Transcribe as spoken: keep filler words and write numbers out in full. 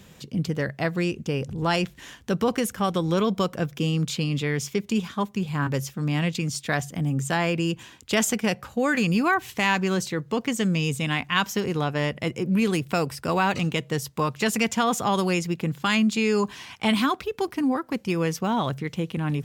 into their everyday life. The book is called The Little Book of Game Changers, fifty Healthy Habits for Managing Stress and Anxiety. Jessica Cording, you are fabulous. Your book is amazing. I absolutely love it. It, it really, folks, go out and get this book. Jessica, tell us all the ways we can find you and how people can work with you as well if you're taking on new